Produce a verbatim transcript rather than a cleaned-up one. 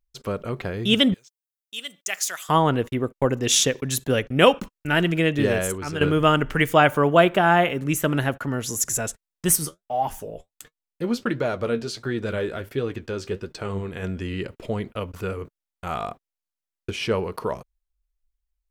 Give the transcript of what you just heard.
but okay. Even even Dexter Holland, if he recorded this shit, would just be like, nope, not even going to do yeah, this. I'm going to move on to Pretty Fly for a White Guy. At least I'm going to have commercial success. This was awful. It was pretty bad, but I disagree that I, I feel like it does get the tone and the point of the uh, the show across.